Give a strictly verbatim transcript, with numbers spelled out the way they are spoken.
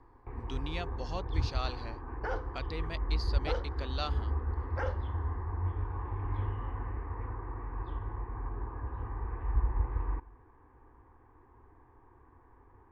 ਦੁਨੀਆ ਬਹੁਤ ਵਿਸ਼ਾਲ ਹੈ ਅਤੇ ਮੈਂ ਇਸ ਸਮੇਂ ਇਕੱਲਾ ਹਾਂ।